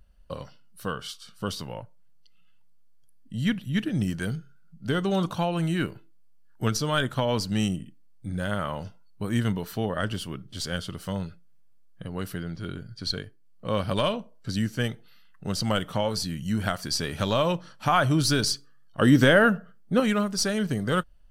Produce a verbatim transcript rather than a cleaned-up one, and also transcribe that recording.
Oh, first, first of all, you you didn't need them. They're the ones calling you. When somebody calls me now, well, even before, I just would just answer the phone and wait for them to, to say, oh, hello? Because you think when somebody calls you, you have to say, hello? Hi, who's this? Are you there? No, you don't have to say anything. They're